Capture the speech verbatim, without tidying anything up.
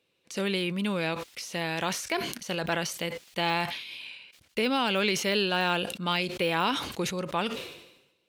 see oli minu jaoks raske, sellepärast, et temal oli sel ajal, ma ei tea, kui suur palk